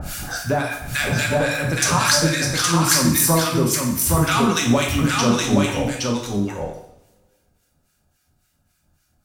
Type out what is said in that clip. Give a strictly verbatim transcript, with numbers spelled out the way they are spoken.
that, that, that the toxin is coming from from the from from the white evangelical world.